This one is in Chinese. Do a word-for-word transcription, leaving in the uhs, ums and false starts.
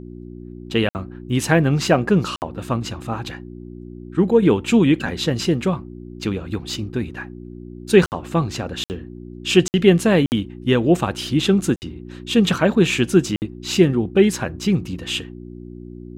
这样你才能向更好的方向发展。如果有助于改善现状，就要用心对待。最好放下的是，是即便在意也无法提升自己，甚至还会使自己陷入悲惨境地的事。